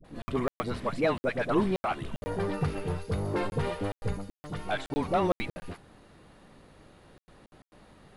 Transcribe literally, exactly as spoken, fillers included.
Programes especials de Catalunya Ràdio. Escoltant la vida.